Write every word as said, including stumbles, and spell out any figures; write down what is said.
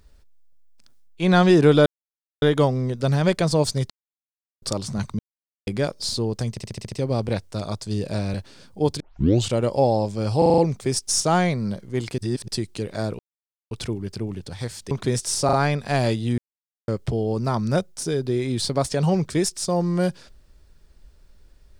Innan vi rullar igång den här veckans avsnitt Allsnack med Vega så tänkte jag bara berätta att vi är återrustade av Holmqvist Sign, vilket vi tycker är otroligt roligt och häftigt. Holmqvist Sign är ju på namnet. Det är ju Sebastian Holmqvist som